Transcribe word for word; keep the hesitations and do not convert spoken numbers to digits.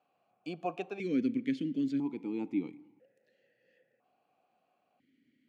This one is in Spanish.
¿Y por qué te digo esto? Porque es un consejo que te doy a ti hoy.